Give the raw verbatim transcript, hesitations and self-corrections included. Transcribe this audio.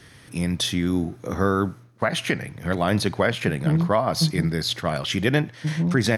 into her questioning, her lines of questioning mm-hmm. on cross mm-hmm. in this trial. She didn't mm-hmm. present